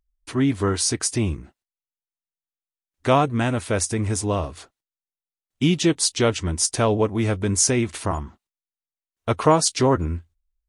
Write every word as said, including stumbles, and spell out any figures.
three verse sixteen. God manifesting His love. Egypt's judgments tell what we have been saved from. Across Jordan,